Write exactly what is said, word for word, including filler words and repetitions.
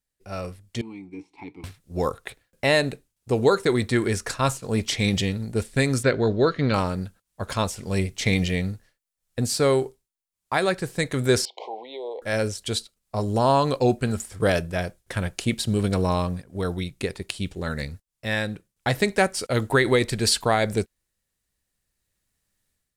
of doing this type of work. And the work that we do is constantly changing. The things that we're working on are constantly changing. And so I like to think of this career as just a long open thread that kind of keeps moving along, where we get to keep learning. And I think that's a great way to describe the